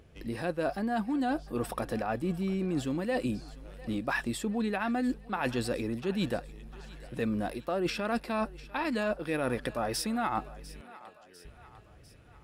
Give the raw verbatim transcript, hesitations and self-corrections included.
لهذا أنا هنا رفقة العديد من زملائي لبحث سبل العمل مع الجزائر الجديدة ضمن إطار الشراكة على غرار قطاع الصناعة.